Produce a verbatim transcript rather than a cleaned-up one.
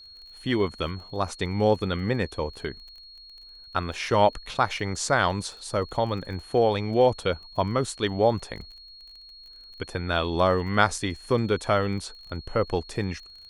few of them lasting more than a minute or two, and the sharp clashing sounds so common in falling water are mostly wanting, but in their low, massy thunder tones and purple-tinged